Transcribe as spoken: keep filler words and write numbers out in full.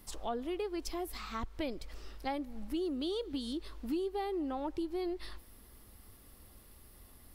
already which has happened, and we maybe we were not even